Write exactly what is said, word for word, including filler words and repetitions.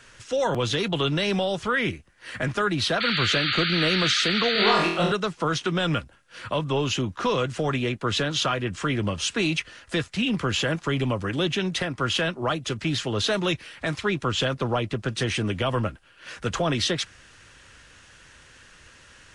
Four was able to name all three, and thirty-seven percent couldn't name a single right under the First Amendment. Of those who could, forty-eight percent cited freedom of speech, fifteen percent freedom of religion, ten percent right to peaceful assembly, and three percent the right to petition the government. The twenty-six